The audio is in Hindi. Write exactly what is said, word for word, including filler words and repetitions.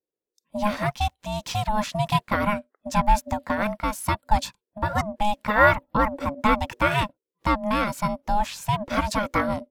यहाँ की तीखी रोशनी के कारण जब इस दुकान का सब कुछ बहुत बेकार और भद्दा दिखता है तब मैं असंतोष से भर जाता हूँ।